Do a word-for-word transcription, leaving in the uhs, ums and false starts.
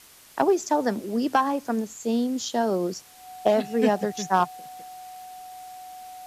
I always tell them, we buy from the same shows every other shop.